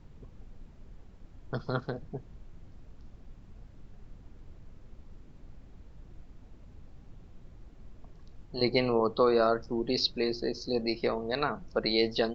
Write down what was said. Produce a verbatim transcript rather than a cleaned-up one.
लेकिन वो तो यार टूरिस्ट प्लेस इसलिए दिखे होंगे ना, पर ये जन